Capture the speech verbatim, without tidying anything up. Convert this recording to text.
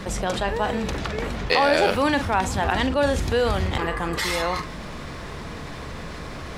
The skill check button? Yeah. Oh, there's a boon across now. I'm gonna go to this boon and I come to you.